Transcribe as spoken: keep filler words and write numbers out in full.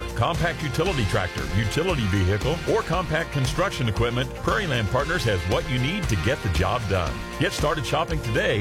Compact utility tractor, utility vehicle, or compact construction equipment, Prairie Land Partners has what you need to get the job done. Get started shopping today